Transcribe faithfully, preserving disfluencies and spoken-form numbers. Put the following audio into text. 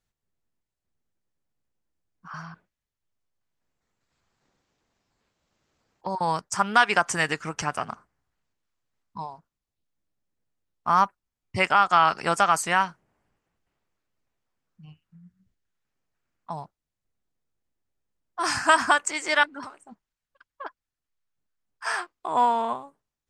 아, 어, 잔나비 같은 애들 그렇게 하잖아. 어. 아, 백아가 여자 가수야? 음. 어. 찌질한 감성. 어.